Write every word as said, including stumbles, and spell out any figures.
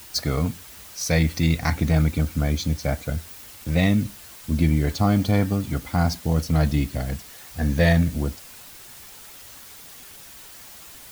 school, safety, academic information, et cetera. Then we'll give you your timetables, your passports and I D cards, and then with